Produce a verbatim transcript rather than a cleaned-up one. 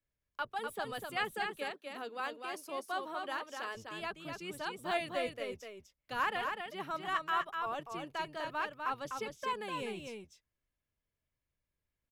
अपन समस्या सबके भगवान के सौंपब हमरा शांति आ खुशी सँ भरि दैत अछि, कारण जे हमरा आब आओर चिंता करबाक आवश्यकता नहि अछि।